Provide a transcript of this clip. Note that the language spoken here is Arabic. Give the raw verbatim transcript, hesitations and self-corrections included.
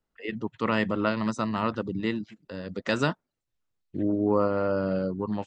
الدكتور هيبلغنا مثلا النهارده بالليل آه، بكذا و... والمفروض